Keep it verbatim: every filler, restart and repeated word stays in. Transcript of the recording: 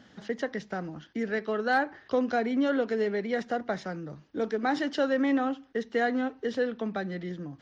la fecha que estamos y recordar con cariño lo que debería estar pasando. Lo que más echo de menos este año es el compañerismo.